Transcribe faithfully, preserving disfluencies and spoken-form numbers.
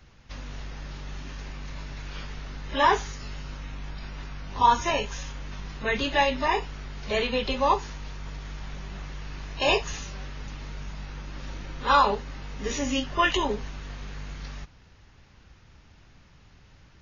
plus cos x multiplied by derivative of x. Now this is equal to